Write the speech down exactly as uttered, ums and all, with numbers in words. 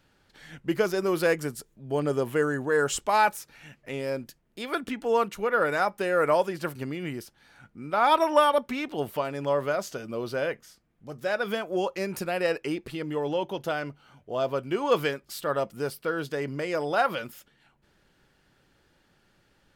Because in those eggs, it's one of the very rare spots, and even people on Twitter and out there and all these different communities, not a lot of people finding Larvesta in those eggs. But that event will end tonight at eight p.m. your local time. We'll have a new event start up this Thursday, May eleventh.